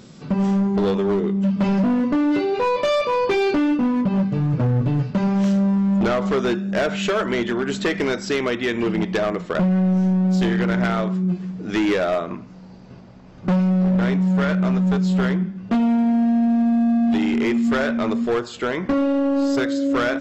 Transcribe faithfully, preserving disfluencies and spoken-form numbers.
below the root. Now for the F sharp major, we're just taking that same idea and moving it down a fret. So you're going to have the um, ninth fret on the fifth string, the eighth fret on the fourth string, sixth fret